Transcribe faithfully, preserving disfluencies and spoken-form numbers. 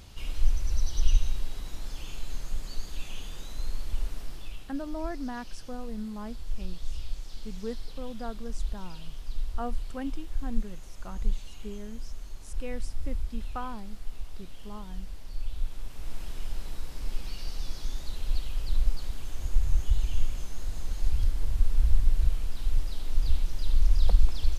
And the Lord Maxwell in like case did with Earl Douglas die. Of twenty hundred Scottish spears, scarce fifty-five did fly.